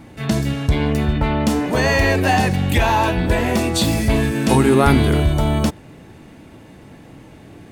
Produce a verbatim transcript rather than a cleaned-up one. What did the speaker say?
That God made you. Orylander.